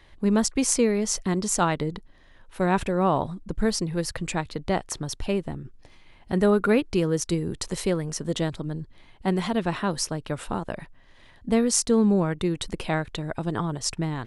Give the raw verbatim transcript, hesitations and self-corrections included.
We must be serious and decided, for after all, the person who has contracted debts must pay them, and though a great deal is due to the feelings of the gentleman and the head of a house like your father, there is still more due to the character of an honest man.